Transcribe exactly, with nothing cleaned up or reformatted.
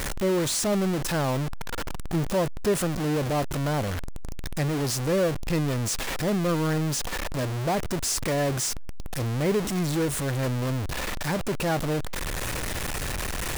there were some in the town who thought differently about the matter, and it was their opinions and murmurings that backed up Skaggs and made it easier for him when, at the Capitol,